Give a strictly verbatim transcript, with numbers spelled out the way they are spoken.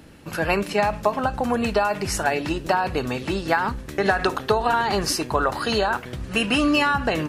Conferencia por la comunidad israelita de Melilla de la doctora en psicología Libinia Ben